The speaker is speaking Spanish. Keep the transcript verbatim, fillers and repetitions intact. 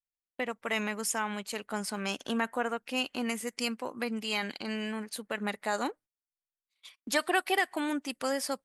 pero por ahí me gustaba mucho el consomé. Y me acuerdo que en ese tiempo vendían en un supermercado. Yo creo que era como un tipo de sopa